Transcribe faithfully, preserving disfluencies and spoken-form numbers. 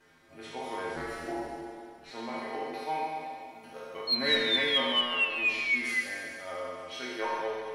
Bespoggelegd voor zomaar opvang, Nederland initiatief en uh, stukje